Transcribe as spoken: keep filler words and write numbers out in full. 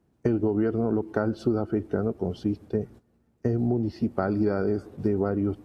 El gobierno local sudafricano consiste en municipalidades de varios